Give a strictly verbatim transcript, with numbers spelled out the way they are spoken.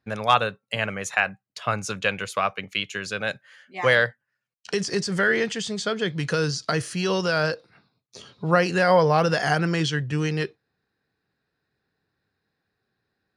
And then a lot of animes had tons of gender swapping features in it. Yeah. Where it's it's a very interesting subject because I feel that right now a lot of the animes are doing it